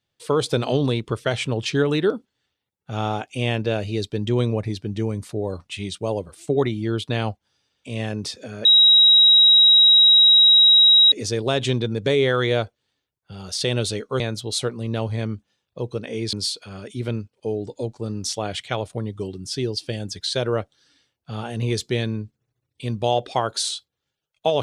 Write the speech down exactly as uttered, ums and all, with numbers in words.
first and only professional cheerleader. Uh, and uh, he has been doing what he's been doing for, geez, well over forty years now. And uh, is a legend in the Bay Area. Uh, San Jose Earthquakes will certainly know him. Oakland A's, uh, even old Oakland slash California Golden Seals fans, et cetera. Uh, and he has been in ballparks